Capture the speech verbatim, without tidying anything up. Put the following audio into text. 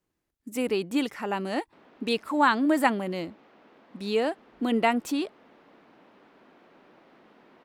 जेरै डिल खालामो बेखौ आं मोजां मोनो। बियो मोनदांथि